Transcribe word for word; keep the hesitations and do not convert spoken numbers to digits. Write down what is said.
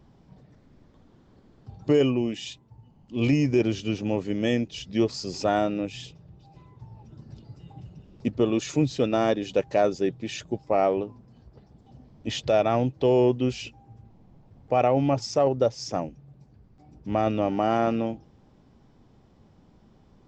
pelos líderes dos movimentos diocesanos e pelos funcionários da Casa Episcopal, estarão todos para uma saudação, mano a mano,